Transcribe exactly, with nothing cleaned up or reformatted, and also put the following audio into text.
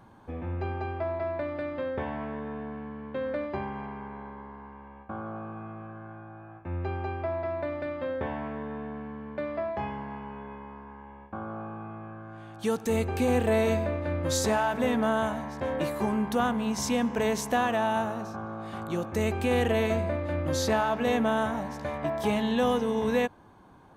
Yo te querré, no se hable más, y junto a mí siempre estarás. Yo te querré, no se hable más, y quien lo dude